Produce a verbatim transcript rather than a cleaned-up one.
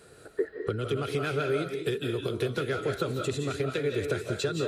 Pues no te imaginas, David, eh, lo contento que has puesto a muchísima gente que te está escuchando.